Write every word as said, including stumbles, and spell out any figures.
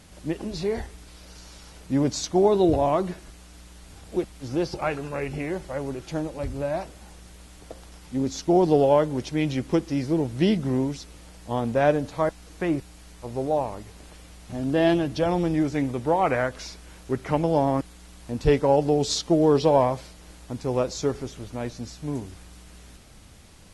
mittens here. You would score the log, which is this item right here. If I were to turn it like that, you would score the log, which means you put these little V grooves on that entire face of the log. And then a gentleman using the broad axe would come along and take all those scores off until that surface was nice and smooth.